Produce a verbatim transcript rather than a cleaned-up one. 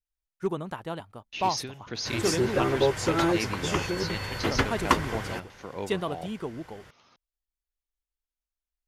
如果能打掉两个 boss 的话，就连路人也只能很快就进入过江，见到了第一个无狗。